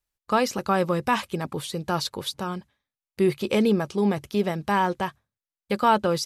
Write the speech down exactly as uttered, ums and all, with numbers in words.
Kaisla kaivoi pähkinäpussin taskustaan, pyyhki enimmät lumet kiven päältä ja kaatoi